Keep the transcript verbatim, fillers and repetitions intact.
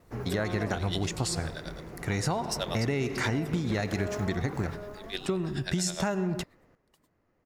이야기를 나눠보고 싶었어요. 그래서 엘에이 갈비 이야기를 준비를 했고요. 좀 비슷한